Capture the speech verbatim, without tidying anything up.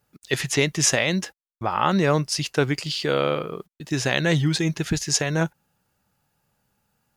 effizient designt waren, ja, und sich da wirklich äh, Designer, User-Interface-Designer